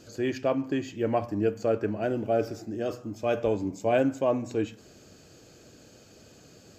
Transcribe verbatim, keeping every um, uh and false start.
Seestammtisch. Ihr macht ihn jetzt seit dem einunddreißigsten ersten zweitausendzweiundzwanzig.